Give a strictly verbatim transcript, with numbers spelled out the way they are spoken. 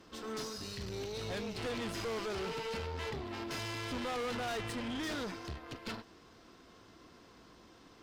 and Dennis Dovel tomorrow night in Lille.